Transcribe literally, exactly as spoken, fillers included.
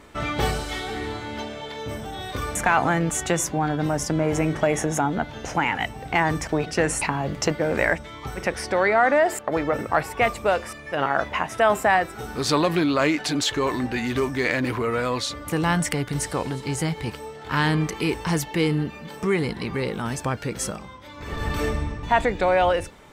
Scotland's just one of the most amazing places on the planet, and we just had to go there. We took story artists, we wrote our sketchbooks and our pastel sets. There's a lovely light in Scotland that you don't get anywhere else. The landscape in Scotland is epic, and it has been brilliantly realised by Pixar. Patrick Doyle is